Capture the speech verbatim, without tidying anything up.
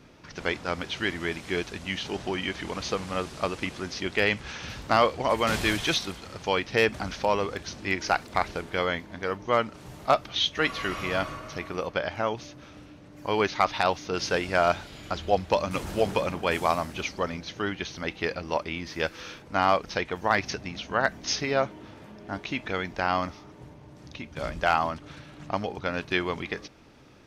activate them. It's really really good and useful for you if you want to summon other people into your game. Now what I want to do is just avoid him and follow ex the exact path I'm going. I'm going to run up straight through here, take a little bit of health. I always have health as a uh, as one button one button away while I'm just running through, just to make it a lot easier. Now take a right at these rats here. Now keep going down, keep going down, and what we're going to do when we get to